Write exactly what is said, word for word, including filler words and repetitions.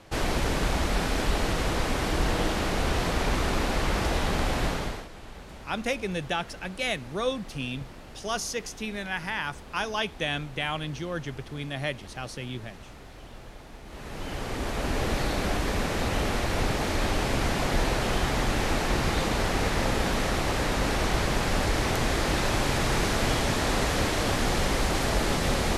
I'm taking the Ducks again, road team, plus sixteen and a half. I like them down in Georgia between the hedges. How say you, Hedge?